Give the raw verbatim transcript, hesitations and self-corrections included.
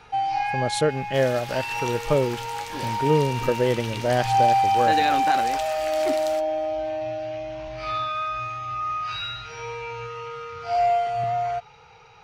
from a certain air of extra repose and gloom pervading a vast stack of work. Ya llegaron tarde.